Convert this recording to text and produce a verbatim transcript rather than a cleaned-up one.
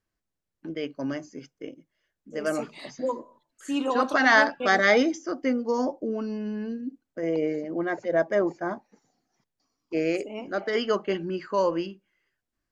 de cómo es este, de sí, ver sí. las cosas. No, sí, Yo para, que... para eso tengo un, eh, una terapeuta que sí. no te digo que es mi hobby,